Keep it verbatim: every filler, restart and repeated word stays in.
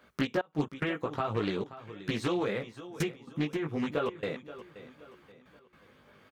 পিতা পুত্রের কথা হলেও পিজৌৱে যি নীতিৰ ভূমিকা ললে